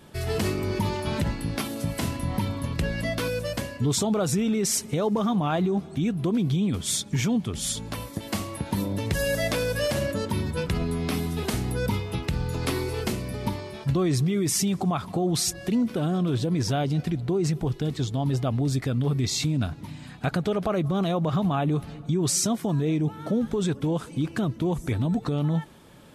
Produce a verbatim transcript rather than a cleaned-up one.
No Som Brasilis, Elba Ramalho e Dominguinhos, juntos. dois mil e cinco marcou os trinta anos de amizade entre dois importantes nomes da música nordestina, a cantora paraibana Elba Ramalho e o sanfoneiro, compositor e cantor pernambucano